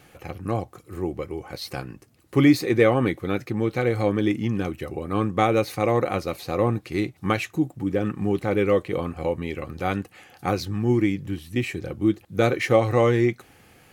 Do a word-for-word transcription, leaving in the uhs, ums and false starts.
خطرناک روبرو هستند. پلیس ادعا می کند که موتر حامل این نوجوانان بعد از فرار از افسران که مشکوک بودند موتر را که آنها می راندند از موری دزدی شده بود، در شاهراه